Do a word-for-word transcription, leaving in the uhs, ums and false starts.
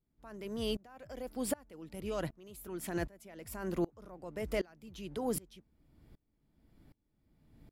pandemiei, dar refuzate ulterior. Ministrul Sănătății Alexandru Rogobete la Digi douăzeci